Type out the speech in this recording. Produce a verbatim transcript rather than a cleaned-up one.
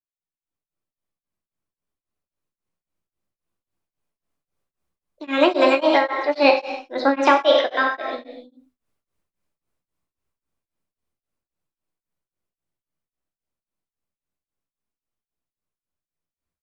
呀，那你们的那个就是怎么说呢，消费可高可低。